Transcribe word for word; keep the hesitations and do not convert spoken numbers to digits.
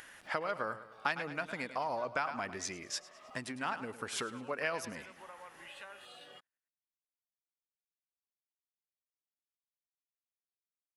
However, I know nothing at all about my disease, and do not know for certain what ails me.